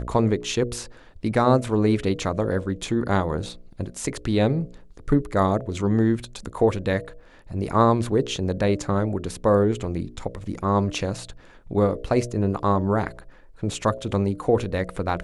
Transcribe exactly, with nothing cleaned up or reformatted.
convict ships, the guards relieved each other every two hours, and at six p m the poop guard was removed to the quarter-deck, and the arms which, in the daytime, were disposed on the top of the arm chest, were placed in an arm rack, constructed on the quarter-deck for that